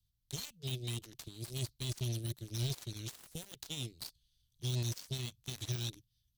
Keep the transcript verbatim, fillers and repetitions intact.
God gave major tools, and that's based on the work of most of those four teams on the slate that had